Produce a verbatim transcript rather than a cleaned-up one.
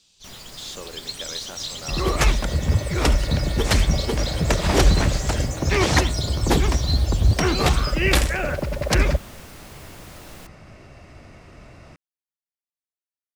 Sobre mi cabeza sonaba.